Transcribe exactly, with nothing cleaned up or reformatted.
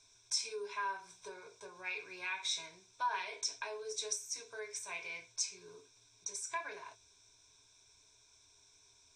to have the, the right reaction, but I was just super excited to discover that.